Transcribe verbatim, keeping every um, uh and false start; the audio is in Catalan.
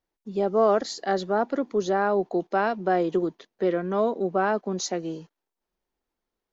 Llavors es va proposar ocupar Beirut però no ho va aconseguir.